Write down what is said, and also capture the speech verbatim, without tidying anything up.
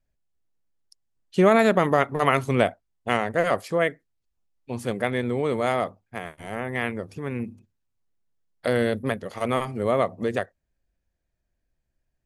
คิดว่าน่าจะประมาณประมาณคุณแหละอ่าก็แบบช่วยส่งเสริมการเรียนรู้หรือว่าแบบหางานแบบที่มันเออแมทกับเขาเนาะหรือว่าแบบบริจาค